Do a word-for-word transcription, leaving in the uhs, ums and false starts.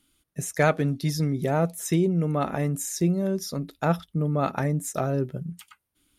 Es gab in diesem Jahr zehn Nummer-eins-Singles und acht Nummer-eins-Alben.